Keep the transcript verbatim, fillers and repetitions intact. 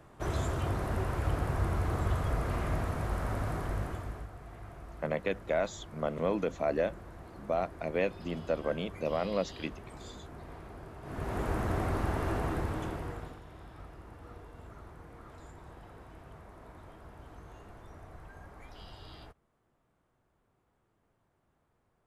En aquest cas, Manuel de Falla va haver d'intervenir davant les crítiques.